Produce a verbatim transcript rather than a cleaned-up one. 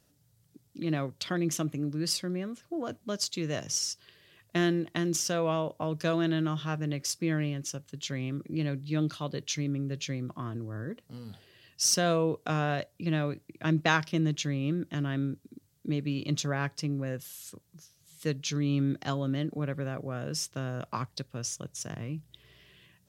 you know, turning something loose for me. I'm like, well, let, let's do this. And and so I'll I'll go in and I'll have an experience of the dream. You know, Jung called it dreaming the dream onward. Mm. So, uh, you know, I'm back in the dream and I'm maybe interacting with the dream element, whatever that was, the octopus, let's say.